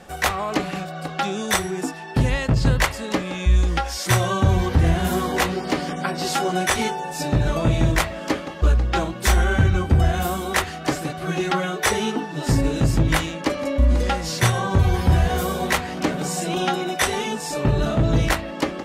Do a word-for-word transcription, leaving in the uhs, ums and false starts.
All I have to do is catch up to you. Slow down, I just wanna get to know you. But don't turn around, cause that pretty round thing looks good to me. Slow down, never seen anything so lovely.